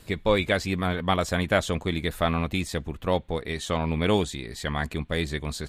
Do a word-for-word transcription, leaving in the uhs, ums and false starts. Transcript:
che poi i casi di mal- malasanità sono quelli che fanno notizia purtroppo e sono numerosi, e siamo anche un paese con